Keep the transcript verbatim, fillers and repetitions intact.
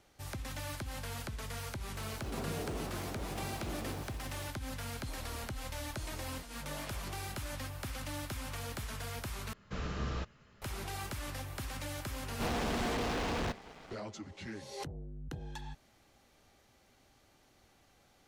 Bow to the king.